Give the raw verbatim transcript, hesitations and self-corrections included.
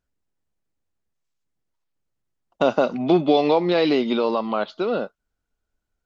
Bu Bongomya ile ilgili olan maç değil mi?